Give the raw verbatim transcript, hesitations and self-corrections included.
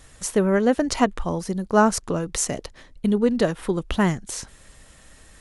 There were eleven tadpoles in a glass globe set, in a window full of plants.